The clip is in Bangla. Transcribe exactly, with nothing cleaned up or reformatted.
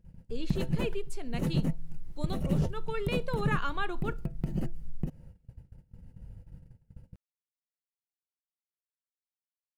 এই শিক্ষাই দিচ্ছেন নাকি? কোনো প্রশ্ন করলেই তো ওরা আমার উপর।